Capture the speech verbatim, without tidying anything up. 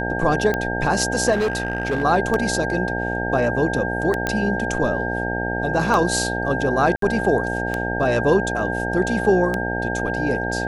The project passed the Senate July twenty-second by a vote of fourteen to twelve, and the House on July twenty-fourth by a vote of thirty-four to twenty-eight.